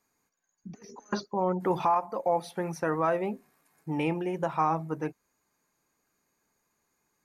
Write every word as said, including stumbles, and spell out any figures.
This corresponds to half the offspring surviving, namely the half with the